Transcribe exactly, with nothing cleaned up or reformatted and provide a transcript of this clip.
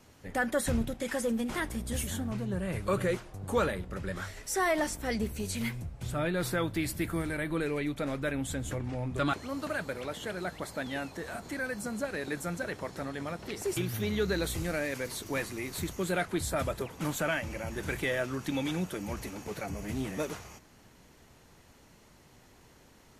Tanto sono tutte cose inventate, giusto? Ci sono delle regole. Ok, qual è il problema? Silas fa il difficile. Silas è autistico e le regole lo aiutano a dare un senso al mondo. Ma non dovrebbero lasciare l'acqua stagnante, attira le zanzare e le zanzare portano le malattie. Sì, sì. Il figlio della signora Evers, Wesley, si sposerà qui sabato. Non sarà in grande perché è all'ultimo minuto e molti non potranno venire. Beh,